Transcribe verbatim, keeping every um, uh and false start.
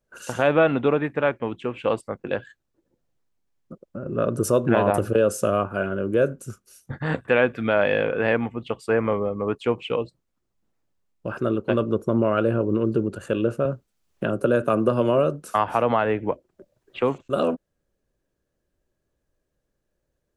تخيل بقى ان دورة دي طلعت ما بتشوفش اصلا في الاخر. لا دي صدمة طلعت عم عاطفية الصراحة يعني بجد. طلعت ما هي المفروض شخصية ما, ما بتشوفش اصلا. واحنا اللي كنا بنتنمر عليها وبنقول دي متخلفة، يعني طلعت عندها مرض. اه حرام عليك بقى. شوف. لا